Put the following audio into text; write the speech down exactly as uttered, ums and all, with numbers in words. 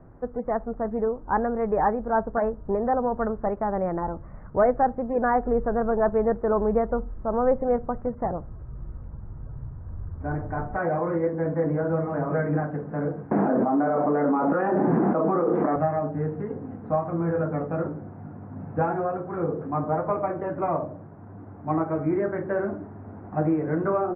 శాసనసభ్యుడు అన్నంరెడ్డి ఆదిపురాసుపై నిందలు మోపడం సరికాదని అన్నారు. వైఎస్ఆర్సీపీ నాయకులు ఈ సందర్భంగా పెదర్తిలో మీడియాతో సమావేశం ఏర్పాటు చేశారు. దానికి కర్త ఎవరు ఏంటంటే నియోజకవర్గంలో ఎవరు అడిగినా చెప్తారు. అది బండారపల్లాడు మాత్రమే తప్పుడు ప్రచారాలు చేసి సోషల్ మీడియాలో పెడతారు. దానివల్ల ఇప్పుడు మా గొరపల్లి పంచాయతీలో మొన్న ఒక వీడియో పెట్టారు. అది రెండు